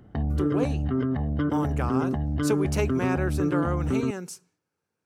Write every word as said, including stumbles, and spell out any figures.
to wait on God. So we take matters into our own hands